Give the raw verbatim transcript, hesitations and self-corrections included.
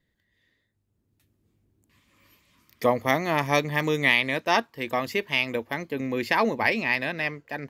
Còn khoảng hơn hai mươi ngày nữa Tết thì còn ship hàng được khoảng chừng mười sáu mười bảy ngày nữa anh em tranh